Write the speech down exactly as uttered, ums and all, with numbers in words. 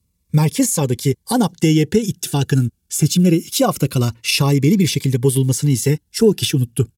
Merkez sağdaki ANAP-D Y P ittifakının seçimlere iki hafta kala şaibeli bir şekilde bozulmasını ise çoğu kişi unuttu.